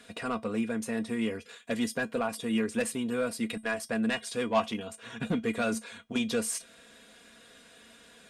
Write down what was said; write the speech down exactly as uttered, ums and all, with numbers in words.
I cannot believe I'm saying two years. If you spent the last two years listening to us, you can now spend the next two watching us because we just